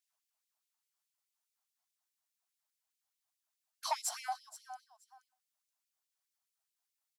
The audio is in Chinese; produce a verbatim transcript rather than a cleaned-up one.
套餐